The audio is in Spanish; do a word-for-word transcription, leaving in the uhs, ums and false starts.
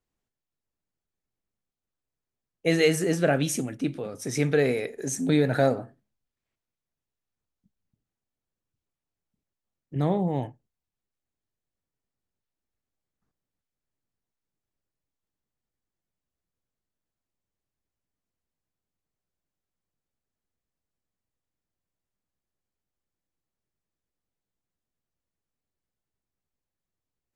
Es, es, es bravísimo el tipo, se siempre es muy enojado. No,